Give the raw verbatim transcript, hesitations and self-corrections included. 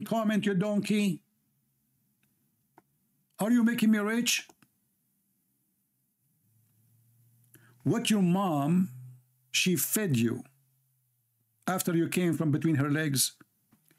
Comment, you donkey. Are you making me rich? What your mom, she fed you after you came from between her legs.